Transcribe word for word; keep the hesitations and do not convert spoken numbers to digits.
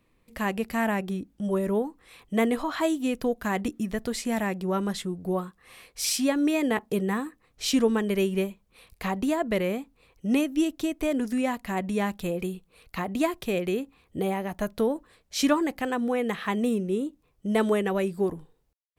kangĩ ka rangi mwerũ, na nĩho haigĩtwo kandi ithatũ cia rangi wa macungwa cia mĩena ĩna cirũmanĩrĩire. Kandi ya mbere nĩ thiĩkĩte nuthu ya kandi ya kerĩ. Kandi ya kerĩ na ya gatatũ cironekana mwena hanini na mwena wa igũrũ.